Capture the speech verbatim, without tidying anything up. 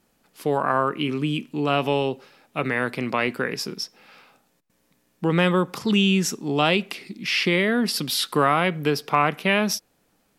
for our elite level American bike races. Remember, please like, share, subscribe this podcast.